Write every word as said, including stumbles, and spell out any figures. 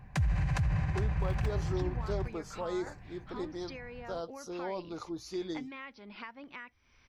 Мы поддерживаем темпы своих имплементационных усилий.